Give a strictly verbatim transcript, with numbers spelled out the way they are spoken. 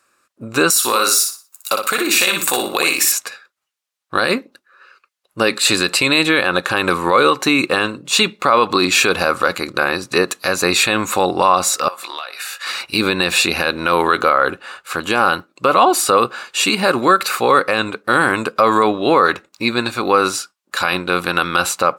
this was a pretty shameful waste, right? Like, she's a teenager and a kind of royalty, and she probably should have recognized it as a shameful loss of life, even if she had no regard for John. But also, she had worked for and earned a reward, even if it was kind of in a messed up